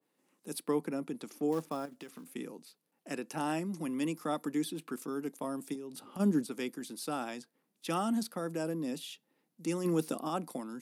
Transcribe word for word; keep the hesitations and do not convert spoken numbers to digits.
that's broken up into four or five different fields. At a time when many crop producers prefer to farm fields hundreds of acres in size, John has carved out a niche dealing with the odd corners